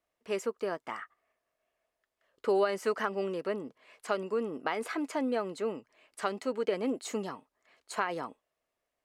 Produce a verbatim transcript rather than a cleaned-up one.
배속되었다. 도원수 강홍립은 전군 만 삼천 명 중 전투부대는 중형, 좌형,